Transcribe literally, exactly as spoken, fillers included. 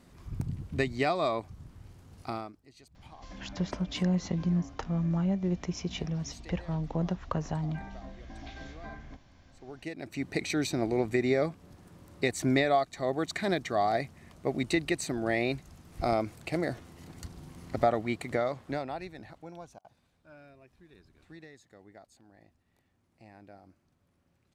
The yellow um, is just pop. Что случилось одиннадцатого мая две тысячи двадцать первого года в Казани? So we're getting a few pictures and a little video. It's mid-October. It's kind of dry, but we did get some rain. Um, come here. About a week ago. No, not even. When was that? Uh, like three days ago. Three days ago, we got some rain, and um,